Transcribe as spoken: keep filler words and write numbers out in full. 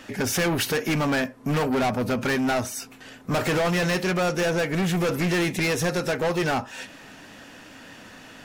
Все уште имаме многу работа пред нас. Македонија не треба да ја загрижуваат две илјади и триесетата година.